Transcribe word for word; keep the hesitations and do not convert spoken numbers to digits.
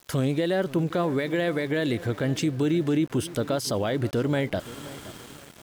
थंय गेल्यार तुमकां वेगळ्या वेगळ्या लेखकांचीं बरीं बरीं पुस्तकां सवाय भितर मेळटात.